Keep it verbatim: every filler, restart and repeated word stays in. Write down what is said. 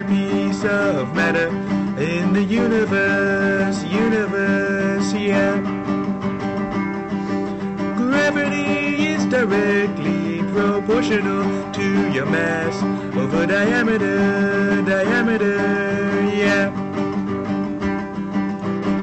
piece of matter in the universe, universe, yeah. Gravity is directly proportional to your mass over diameter, diameter, yeah.